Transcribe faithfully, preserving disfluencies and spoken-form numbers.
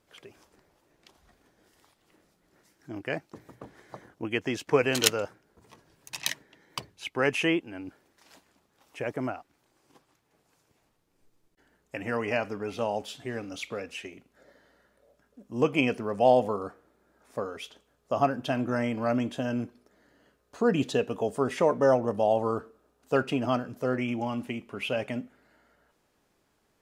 Okay, we'll get these put into the spreadsheet and then check them out. And here we have the results here in the spreadsheet. Looking at the revolver first, the one hundred ten grain Remington, pretty typical for a short barreled revolver, one thousand three hundred thirty-one feet per second.